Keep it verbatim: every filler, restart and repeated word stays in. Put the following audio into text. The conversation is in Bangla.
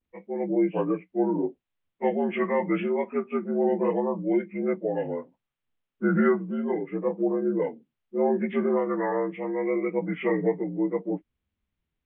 কোনো বই সাজেস্ট করলো, তখন সেটা বেশিরভাগ ক্ষেত্রে কি বলতো, এখন আর বই কিনে পড়া হয়, পিডিএফ দিল, সেটা পড়ে নিলাম। যেমন কিছুদিন আগে নারায়ণ সান্যালের লেখা বিশ্বাসঘাতক বইটা পড়তে